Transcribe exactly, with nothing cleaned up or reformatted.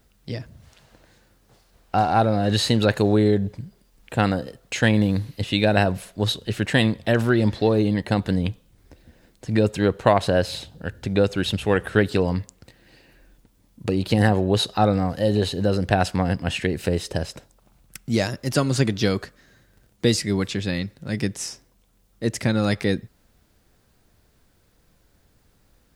Yeah. I, I don't know. It just seems like a weird kind of training. If you got to have, if you're training every employee in your company to go through a process or to go through some sort of curriculum, but you can't have a whistle. I don't know. It just it doesn't pass my, my straight face test. Yeah, it's almost like a joke. Basically, what you're saying, like it's it's kind of like a